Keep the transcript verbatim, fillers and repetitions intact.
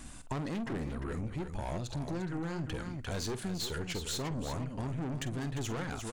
On entering the room, he paused and glared around him, as if in search of someone on whom to vent his wrath.